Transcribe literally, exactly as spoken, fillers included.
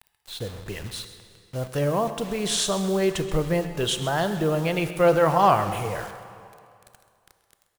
said Binns, "that there ought to be some way to prevent this man doing any further harm here."